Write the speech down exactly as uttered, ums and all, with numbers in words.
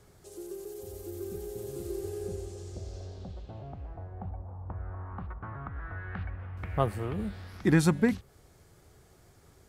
まず It is a big